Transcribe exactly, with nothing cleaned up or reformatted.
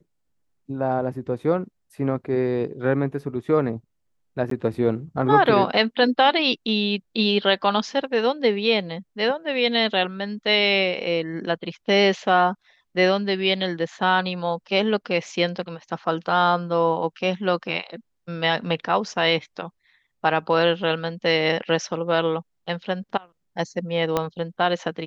la, la situación, sino que realmente solucione la situación. Algo que, Claro, enfrentar y, y, y reconocer de dónde viene, de dónde viene realmente el- la tristeza, de dónde viene el desánimo, qué es lo que siento que me está faltando o qué es lo que me, me causa esto para poder realmente resolverlo, enfrentar ese miedo, enfrentar esa tristeza.